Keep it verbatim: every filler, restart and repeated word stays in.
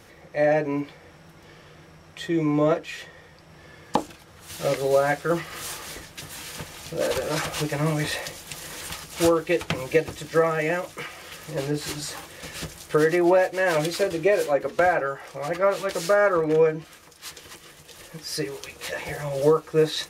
adding too much of the lacquer. But uh, we can always work it and get it to dry out. And this is pretty wet now. He said to get it like a batter. Well, I got it like a batter, Lloyd. Let's see what we got here. I'll work this